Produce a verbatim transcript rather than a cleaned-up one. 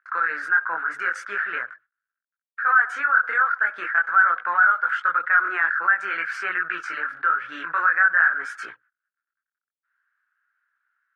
кои знакомы с детских лет. Хватило трех таких отворот-поворотов, чтобы ко мне охладели все любители вдовьей благодарности.